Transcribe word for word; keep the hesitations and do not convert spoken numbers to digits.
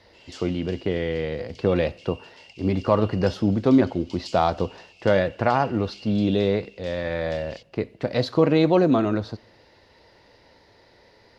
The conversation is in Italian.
i suoi libri che, che ho letto, e mi ricordo che da subito mi ha conquistato, cioè tra lo stile eh, che cioè, è scorrevole ma non lo so.